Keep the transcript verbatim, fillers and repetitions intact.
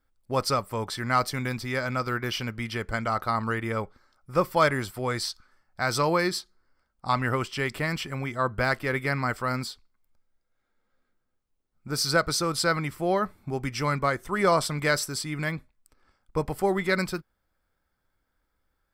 What's up, folks? You're now tuned into yet another edition of B J Penn dot com Radio, the fighter's voice. As always, I'm your host, Jay Kench, and we are back yet again, my friends. This is episode seventy-four. We'll be joined by three awesome guests this evening. But before we get into